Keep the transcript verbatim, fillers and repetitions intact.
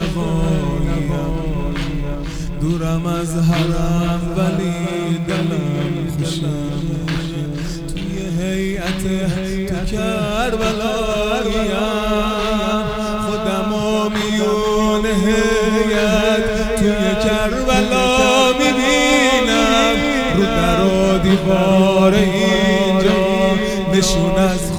دورم از حرم ولی دلم خوشم توی هیئت تو کربلاییم خودم و میون هیئت توی کربلا میبینم رو در و دیوار اینجا نشون از